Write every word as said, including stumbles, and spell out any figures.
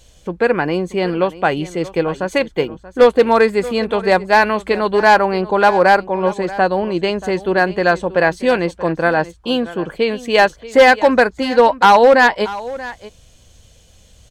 su permanencia en los países que los acepten. Los temores de cientos de afganos que no duraron en colaborar con los estadounidenses durante las operaciones contra las insurgencias se ha convertido ahora en